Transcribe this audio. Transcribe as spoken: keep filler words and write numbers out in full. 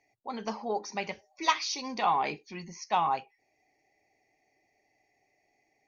One of the hawks made a flashing dive through the sky.